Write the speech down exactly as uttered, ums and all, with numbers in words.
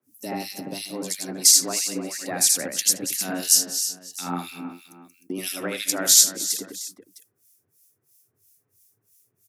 that the Bengals are going to be slightly more desperate just because um, you know, the Ravens are